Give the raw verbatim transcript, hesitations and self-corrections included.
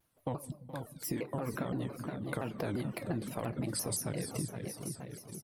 of, of the organic, Cartelic and farming societies.